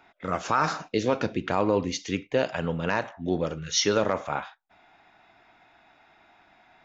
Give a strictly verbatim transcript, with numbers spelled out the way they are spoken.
Rafah és la capital del districte anomenat Governació de Rafah.